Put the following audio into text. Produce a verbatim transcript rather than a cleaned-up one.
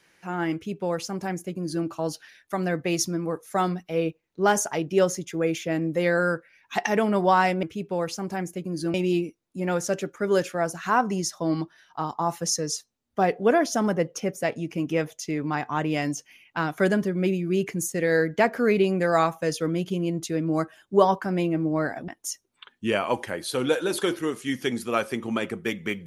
time. People are sometimes taking Zoom calls from their basement or from a less ideal situation. They're, I don't know why people are sometimes taking Zoom. Maybe, you know, it's such a privilege for us to have these home uh, offices. But what are some of the tips that you can give to my audience uh, for them to maybe reconsider decorating their office or making it into a more welcoming and more event? Yeah. Okay. So let, let's go through a few things that I think will make a big, big